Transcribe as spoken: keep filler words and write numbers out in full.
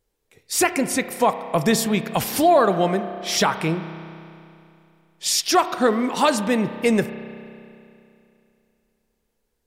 Second sick fuck of this week, a Florida woman, shocking, struck her husband in the